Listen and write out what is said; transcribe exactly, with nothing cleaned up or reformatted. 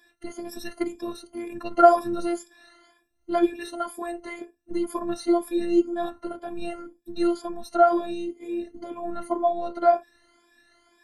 En esos escritos encontrados, entonces, la Biblia es una fuente de información fidedigna, pero también Dios ha mostrado y, y de alguna forma u otra